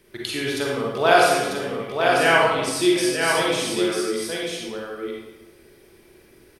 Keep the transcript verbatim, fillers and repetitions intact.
accused him of blasphemy, of blasphemy. Now he seeks sanctuary, sanctuary